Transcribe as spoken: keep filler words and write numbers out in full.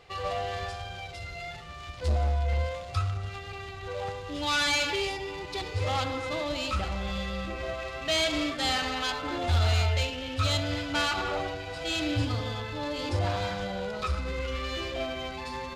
Ngoài biên chất còn sôi động, bên tèm mặt đời tình nhân báo tin mừng khơi già mùa.